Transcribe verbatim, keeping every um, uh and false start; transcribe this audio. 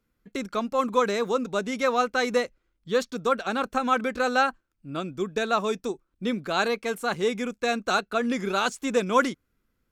ಕಟ್ಟಿದ್ ಕಾಂಪೌಂಡ್ ಗೋಡೆ ಒಂದ್ ಬದಿಗೇ ವಾಲ್ತಾ ಇದೆ. ಎಷ್ಟ್ ದೊಡ್ಡ್ ಅನರ್ಥ ಮಾಡ್ಬಿಟ್ರಲ್ಲ! ನನ್ ದುಡ್ಡೆಲ್ಲ ಹೋಯ್ತು, ನಿಮ್ ಗಾರೆ ಕೆಲ್ಸ ಹೇಗಿರುತ್ತೆ ಅಂತ ಕಣ್ಣಿಗ್ ರಾಚ್ತಿದೆ ನೋಡಿ.